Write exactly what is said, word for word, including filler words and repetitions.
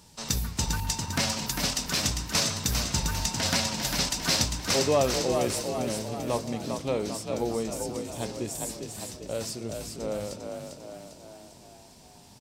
Although I've always, you know, loved making clothes, I've always had this uh, sort of uh,